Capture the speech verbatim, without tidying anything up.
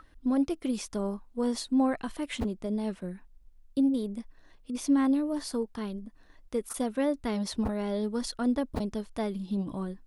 Montecristo was more affectionate than ever. Indeed, his manner was so kind that several times Morrel was on the point of telling him all.